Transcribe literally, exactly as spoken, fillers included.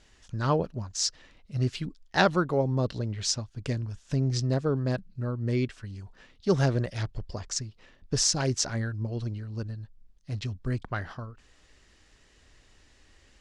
now at once. And if you ever go muddling yourself again with things never meant nor made for you, you'll have an apoplexy, besides iron molding your linen, and you'll break my heart.